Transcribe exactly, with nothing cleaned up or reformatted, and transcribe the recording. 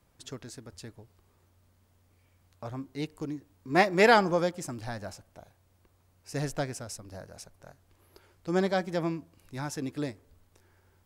छोटे से बच्चे को, और हम एक को नहीं, मैं मेरा अनुभव है कि समझाया जा सकता है, सहजता के साथ समझाया जा सकता है। तो मैंने कहा कि जब हम यहाँ से निकलें